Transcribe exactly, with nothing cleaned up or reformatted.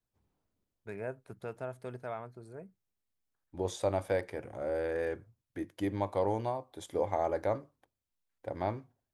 بجد ت- تعرف تقولي طب عملته ازاي؟ بص انا فاكر، آه بتجيب مكرونة بتسلقها على جنب. تمام.